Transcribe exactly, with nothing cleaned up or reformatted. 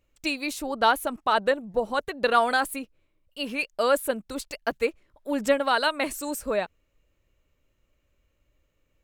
TV show ਦਾ ਸੰਪਾਦਨ ਬਹੁਤ ਡਰਾਉਣਾ ਸੀ। ਇਹ ਅਸੰਤੁਸ਼ਟ ਅਤੇ ਉਲਝਣ ਵਾਲਾ ਮਹਿਸੂਸ ਹੋਇਆ।